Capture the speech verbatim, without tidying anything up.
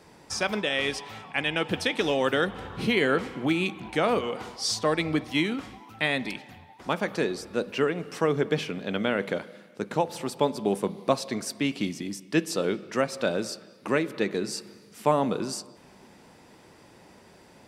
Seven days, and in no particular order, here we go. Starting with you, Andy. My fact is that during Prohibition in America, the cops responsible for busting speakeasies did so dressed as gravediggers, farmers,